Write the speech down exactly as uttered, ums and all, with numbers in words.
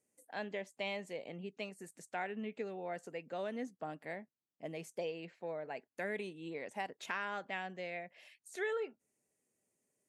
understands it, and he thinks it's the start of the nuclear war. So they go in this bunker and they stay for like thirty years, had a child down there. It's really